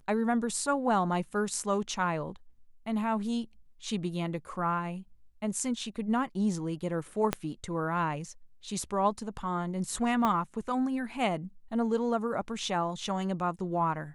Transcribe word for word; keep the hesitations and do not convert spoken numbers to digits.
I remember so well my first slow child, and how he—" She began to cry, and since she could not easily get her forefeet to her eyes, she sprawled to the pond and swam off with only her head and a little of her upper shell showing above the water.